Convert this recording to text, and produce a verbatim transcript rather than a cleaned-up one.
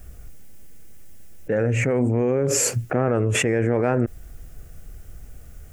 The Last of Us, cara, não chega a jogar.